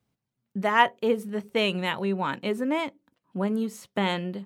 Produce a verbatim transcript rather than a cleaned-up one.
That is the thing that we want, isn't it? When you spend